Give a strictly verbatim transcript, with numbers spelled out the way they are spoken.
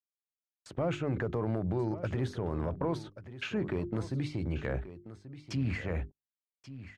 Спашин, которому был адресован вопрос, шикает на собеседника. «Тише! Тише!